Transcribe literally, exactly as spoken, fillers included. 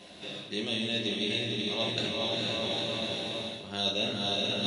بما ينادي به ربه. وهذا